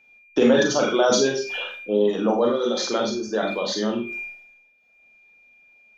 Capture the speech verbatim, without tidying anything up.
te metes a clases, eh, lo bueno de las clases de actuación